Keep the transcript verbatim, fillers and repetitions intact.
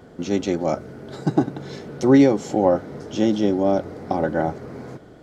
J J Watt. three oh four, J J Watt autograph.